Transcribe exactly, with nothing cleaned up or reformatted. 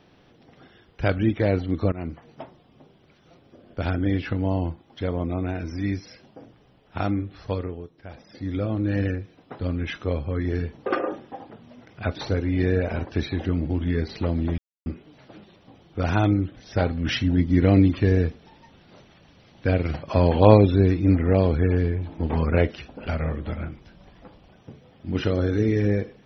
تبریک عرض میکنم به همه شما جوانان عزیز، هم فارغ التحصیلان دانشگاه‌های افسری ارتش جمهوری اسلامی و هم سرگوشی بگیرانی که در آغاز این راه مبارک قرار دارند. مشاهده